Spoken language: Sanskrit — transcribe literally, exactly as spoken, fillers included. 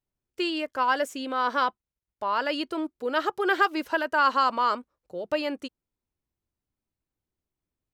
वित्तीयकालसीमाः पालयितुं पुनः पुनः विफलताः मां कोपयन्ति।